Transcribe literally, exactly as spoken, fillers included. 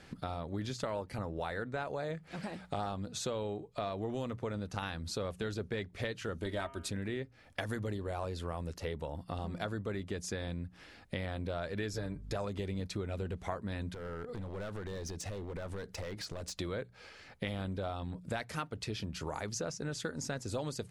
Uh, we just are all kind of wired that way. Okay. Um, so uh, we're willing to put in the time. So if there's a big pitch or a big opportunity, everybody rallies around the table. Um, mm-hmm. Everybody gets in, and uh, it isn't delegating it to another department or you know whatever it is. It's, hey, whatever it takes, let's do it. And um, that competition drives us in a certain sense. It's almost if